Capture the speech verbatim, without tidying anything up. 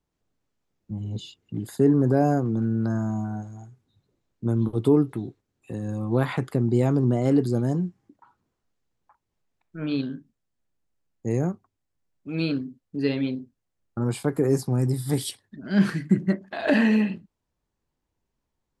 ماشي. الفيلم ده من آه، من بطولته آه، واحد كان بيعمل مقالب زمان. مين؟ ايه؟ مين زي مين؟ انا مش فاكر اسمه، هي دي الفكرة.